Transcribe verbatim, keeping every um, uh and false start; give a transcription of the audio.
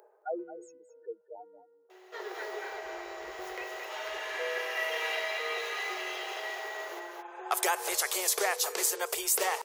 ainihin suka gana. I've got an itch I can't scratch, I'm missing a piece that